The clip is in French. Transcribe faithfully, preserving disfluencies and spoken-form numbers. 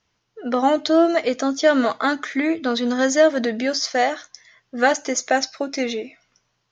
Brantôme est entièrement inclus dans une réserve de biosphère, vaste espace protégé.